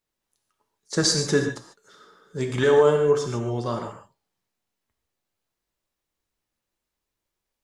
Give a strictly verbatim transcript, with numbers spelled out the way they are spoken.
Ttasent-d deg lawan ur tnewwuḍ ara.